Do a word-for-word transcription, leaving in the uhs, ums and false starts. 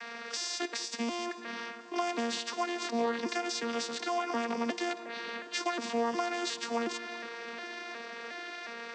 Minus twenty-four, you gotta see this is going on, I'm gonna get twenty-four minus twenty.